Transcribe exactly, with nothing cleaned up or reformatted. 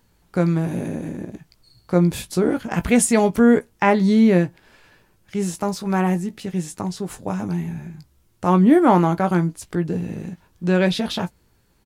comme, euh, comme futur. Après, si on peut allier euh, résistance aux maladies puis résistance au froid, ben, euh, tant mieux, mais on a encore un petit peu de, de recherche à faire.